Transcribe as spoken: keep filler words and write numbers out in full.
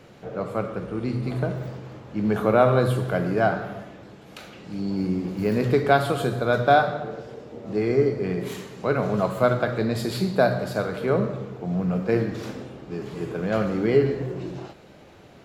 la oferta turística y mejorarla en su calidad. Y, y en este caso se trata de eh, bueno, una oferta que necesita esa región, como un hotel de, de determinado nivel,